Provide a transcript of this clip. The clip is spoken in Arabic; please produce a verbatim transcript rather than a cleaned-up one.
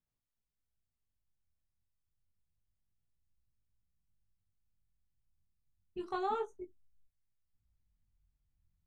خلاص.